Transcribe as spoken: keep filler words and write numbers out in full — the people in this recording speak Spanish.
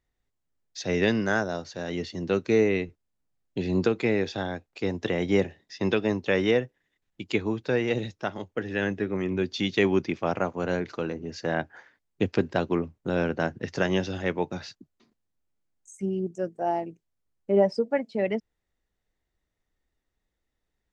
Se ha ido en nada, o sea, yo siento que, yo siento que, o sea, que entre ayer, siento que entre ayer y que justo ayer estábamos precisamente comiendo chicha y butifarra fuera del colegio, o sea, qué espectáculo, la verdad, extraño esas épocas. Sí, total. Era súper chévere